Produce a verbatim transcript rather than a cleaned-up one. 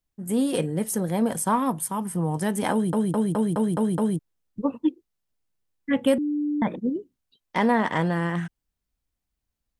دي اللبس الغامق صعب صعب في المواضيع دي قوي قوي قوي قوي قوي قوي قوي. بصي، أنا كده ايه، انا انا